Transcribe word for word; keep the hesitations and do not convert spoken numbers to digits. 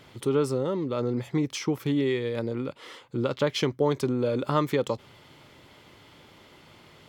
التوريزم، لأن المحمية تشوف هي يعني الاتراكشن بوينت الأهم فيها.